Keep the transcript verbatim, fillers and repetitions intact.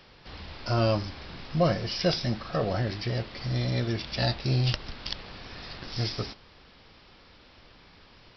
Um, boy, it's just incredible. Here's J F K, there's Jackie, here's the